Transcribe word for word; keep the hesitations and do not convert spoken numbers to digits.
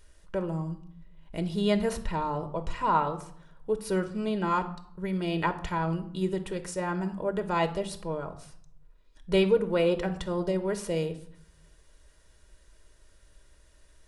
alone, and he and his pal or pals would certainly not remain uptown either to examine or divide their spoils. They would wait until they were safe